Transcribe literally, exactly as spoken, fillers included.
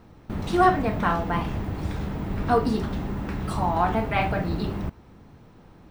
พี่ว่ามันยังเบาไปเอาอีกขอแรงๆกว่านี้อีก